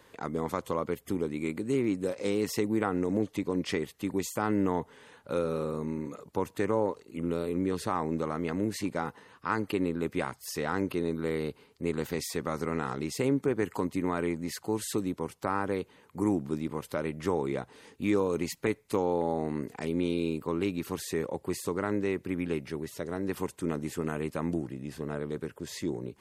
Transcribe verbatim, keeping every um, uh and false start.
Abbiamo fatto l'apertura di Craig David e seguiranno molti concerti. Quest'anno ehm, porterò il, il mio sound, la mia musica anche nelle piazze, anche nelle, nelle feste patronali, sempre per continuare il discorso di portare groove, di portare gioia. Io rispetto ai miei colleghi forse ho questo grande privilegio, questa grande fortuna di suonare i tamburi, di suonare le percussioni.